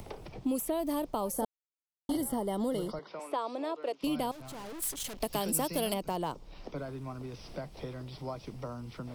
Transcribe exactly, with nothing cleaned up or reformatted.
मुसळधार पावसा झाल्यामुळे सामना प्रति डाव चाळीस षटकांचा करण्यात आला.